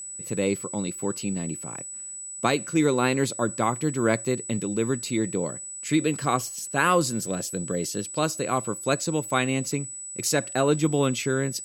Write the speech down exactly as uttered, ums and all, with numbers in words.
today for only fourteen ninety-five. Bite Clear aligners are doctor-directed and delivered to your door. Treatment costs thousands less than braces, plus they offer flexible financing, accept eligible insurance,